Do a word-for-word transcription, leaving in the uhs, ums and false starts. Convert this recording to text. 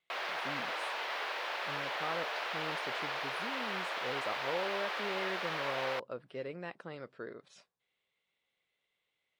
Disease. And the product claims to treat a disease is a whole F D A rigmarole of getting that claim approved.